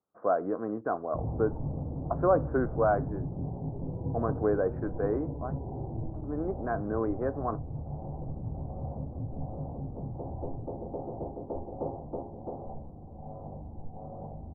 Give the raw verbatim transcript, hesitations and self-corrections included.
flag. I mean, you've done well, but I feel like two flags is almost where they should be. Like, I mean, Nick Naitanui, he hasn't won.